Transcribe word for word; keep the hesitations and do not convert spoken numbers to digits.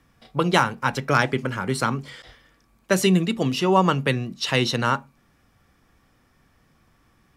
บางอย่างอาจจะกลายเป็นปัญหาด้วยซ้ำแต่สิ่งหนึ่งที่ผมเชื่อว่ามันเป็นชัยชนะ